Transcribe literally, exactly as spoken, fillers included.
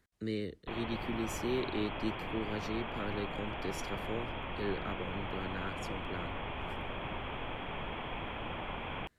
Mais ridiculisé et découragé par le comte de Strafford, il abandonna son plan.